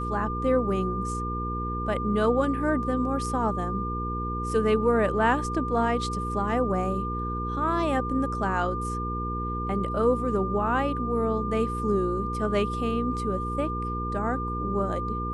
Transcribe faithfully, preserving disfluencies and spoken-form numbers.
flapped their wings, but no one heard them or saw them, so they were at last obliged to fly away, high up in the clouds, and over the wide world they flew till they came to a thick, dark wood.